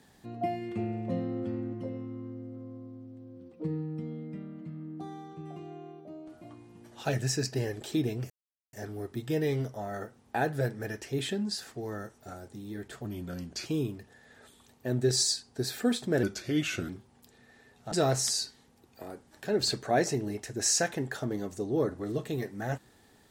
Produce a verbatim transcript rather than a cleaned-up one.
Hi, this is Dan Keating, and we're beginning our Advent meditations for uh, the year twenty nineteen. And this this first meditation brings us, uh, kind of surprisingly, to the second coming of the Lord. We're looking at Matthew